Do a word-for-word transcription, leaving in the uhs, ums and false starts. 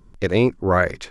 It ain't right.